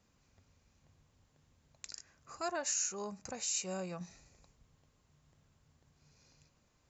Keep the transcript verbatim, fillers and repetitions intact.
хорошо прощаю